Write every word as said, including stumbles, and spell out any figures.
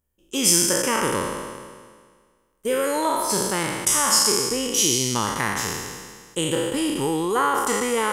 is the capital. There are lots of fantastic beaches in my country, and the people love to be out